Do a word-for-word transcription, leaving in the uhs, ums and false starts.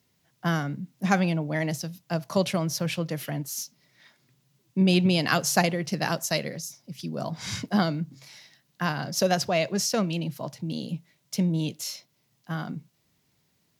um, having an awareness of, of cultural and social difference made me an outsider to the outsiders, if you will. um, uh, so that's why it was so meaningful to me to meet um,